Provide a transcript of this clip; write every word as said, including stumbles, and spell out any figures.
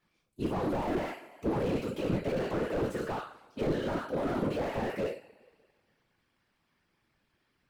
இவன் வேலை பூனையை தூக்கி மெட்டைகளை கொடுக்க வச்சிருக்கான். எல்லாம் போன முடியாத இருக்கு.